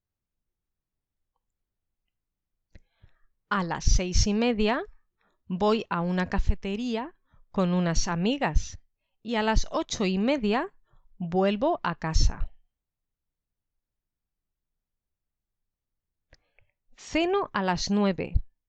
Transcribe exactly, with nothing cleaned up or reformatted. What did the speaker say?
A las seis y media voy a una cafetería con unas amigas y a las ocho y media vuelvo a casa. Ceno a las nueve